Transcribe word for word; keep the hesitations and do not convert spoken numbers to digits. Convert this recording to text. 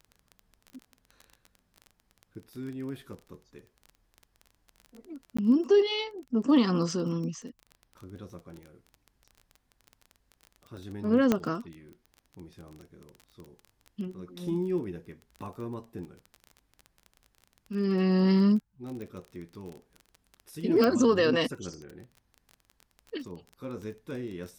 普通に美味しかったって。本当に？どこにあんのその店。神楽坂にある。はじめの一歩っていうお店なんだけど、そう。金曜日だけバカ埋まってんのよ。へー。なんでかっていうと、次の日また行きたくなるんだよね。そう。から絶対休